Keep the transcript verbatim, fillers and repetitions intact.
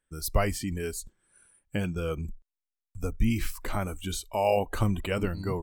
the spiciness and the the beef kind of just all come together and go